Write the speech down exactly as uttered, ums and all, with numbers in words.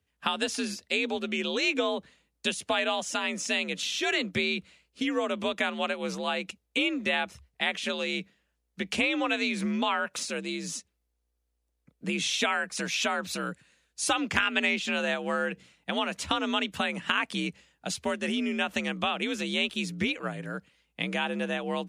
how this is able to be legal despite all signs saying it shouldn't be. He wrote a book on what it was like in depth, actually became one of these marks or these these sharks or sharps or some combination of that word, and won a ton of money playing hockey, a sport that he knew nothing about. He was a Yankees beat writer and got into that world